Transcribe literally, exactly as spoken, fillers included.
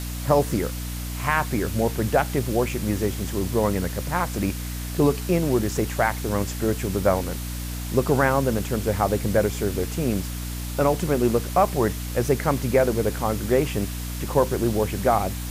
healthier, happier, more productive worship musicians who are growing in the capacity to look inward as they track their own spiritual development, look around them in terms of how they can better serve their teams, and ultimately look upward as they come together with a congregation to corporately worship God